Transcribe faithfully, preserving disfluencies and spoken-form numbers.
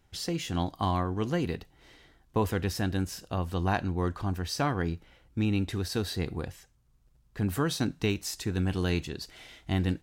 conversational are related. Both are descendants of the Latin word conversare, meaning to associate with. Conversant dates to the Middle Ages, and an